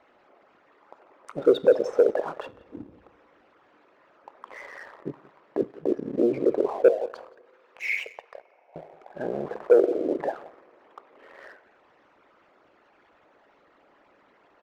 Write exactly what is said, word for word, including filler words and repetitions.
It was better thought out. These little horns, chipped and old.